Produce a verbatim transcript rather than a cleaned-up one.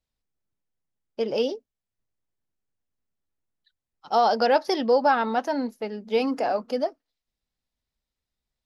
الايه؟ اه، جربت البوبا عامة في الدرينك او كده.